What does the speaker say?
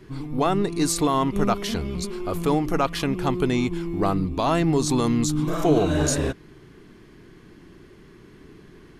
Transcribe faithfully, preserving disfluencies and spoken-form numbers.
One Islam Productions, a film production company run by Muslims for Muslims.